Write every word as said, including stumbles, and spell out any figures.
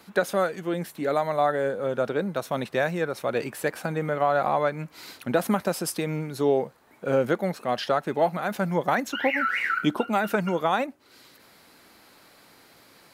Das war übrigens die Alarmanlage äh, da drin. Das war nicht der hier, das war der X sechs, an dem wir gerade arbeiten. Und das macht das System so äh, wirkungsgrad stark. Wir brauchen einfach nur reinzugucken. Wir gucken einfach nur rein.